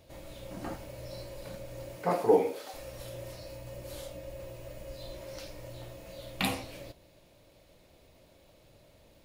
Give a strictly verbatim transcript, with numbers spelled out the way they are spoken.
Está pronto.